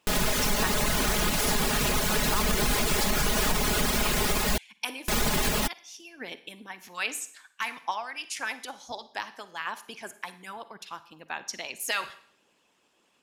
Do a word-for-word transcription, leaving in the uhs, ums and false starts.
And if you can't hear it in my voice, I'm already trying to hold back a laugh because I know what we're talking about today. So